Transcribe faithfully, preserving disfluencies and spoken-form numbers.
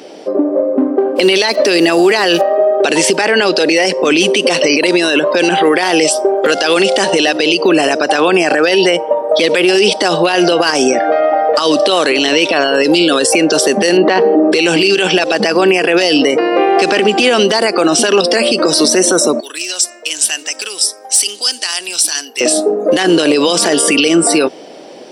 En el acto inaugural participaron autoridades políticas del gremio de los peones rurales, protagonistas de la película La Patagonia Rebelde y el periodista Osvaldo Bayer, autor en la década de mil novecientos setenta de los libros La Patagonia Rebelde, que permitieron dar a conocer los trágicos sucesos ocurridos en Santa Cruz cincuenta años antes, dándole voz al silencio